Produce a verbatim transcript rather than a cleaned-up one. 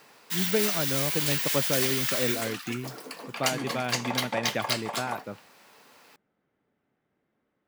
Yun ba yung ano, kinuwento ko sa'yo yung sa L R T? Pa, di ba, hindi naman tayo nagkasalita. Tapos